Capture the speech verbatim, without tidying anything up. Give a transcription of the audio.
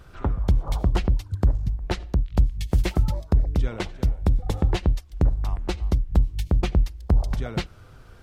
Jello. Jello.